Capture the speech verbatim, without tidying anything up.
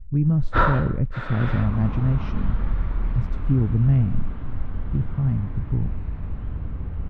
We must so exercise our imagination as to feel the man behind the book.